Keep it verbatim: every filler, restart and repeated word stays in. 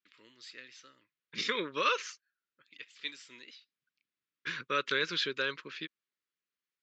Bro, muss ich ehrlich sagen. Was? Jetzt findest du nicht? Warte, jetzt muss ich mit deinem Profil.